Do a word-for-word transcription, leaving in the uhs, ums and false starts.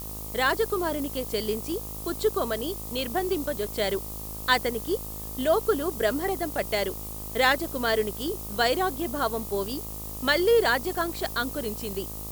రాజకుమారునికే చెల్లించి, పుచ్చుకోమని నిర్బంధింపజొచ్చారు. అతనికి లోకులు బ్రహ్మరథం పట్టారు. రాజకుమారునికి వైరాగ్యభావం పోయి, మళ్లీ రాజ్యకాంక్ష అంకురించింది.